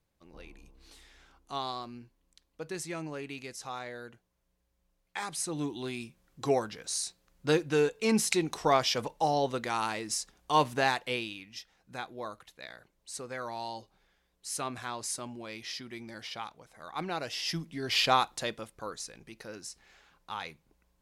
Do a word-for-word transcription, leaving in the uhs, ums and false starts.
young lady. Um, but this young lady gets hired. Absolutely gorgeous. The the instant crush of all the guys of that age that worked there. So they're all somehow, some way shooting their shot with her. I'm not a shoot your shot type of person because I